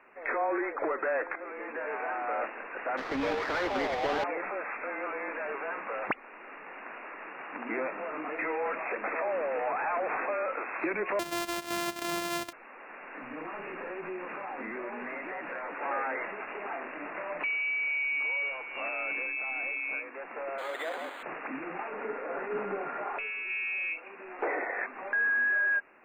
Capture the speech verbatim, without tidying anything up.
Charlie, Quebec. Something X-ray, please call again. Yeah. George four, Alpha. Uniform. Unit five. Call of Delta X-ray, that's Roger.